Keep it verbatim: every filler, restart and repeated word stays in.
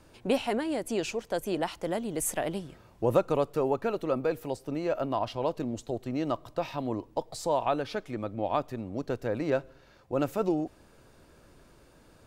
بحماية شرطة الاحتلال الإسرائيلي. وذكرت وكالة الأنباء الفلسطينية أن عشرات المستوطنين اقتحموا الأقصى على شكل مجموعات متتالية ونفذوا